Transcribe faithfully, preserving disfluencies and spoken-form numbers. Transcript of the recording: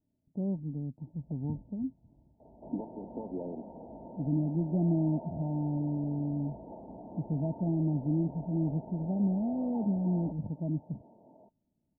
טוב, פרופסור וולפסון. בוקר טוב, יעל. אז אני אגיד גם ככה, לטובת המאזינים שיש לנו איזו קרבה מאוד מאוד מאוד רחוקה משפחתית.